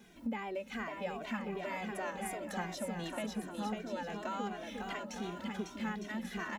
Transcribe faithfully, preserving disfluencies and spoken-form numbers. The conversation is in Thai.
ได้เลยค่ะเดี๋ยวทางแบรนด์จะส่งคำชมนี้ไปถึงครอบครัวแล้วก็ทางทีมทุกท่านนะคะ